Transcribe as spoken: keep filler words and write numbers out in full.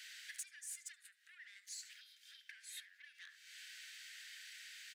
这个市政府不能随意一个所谓的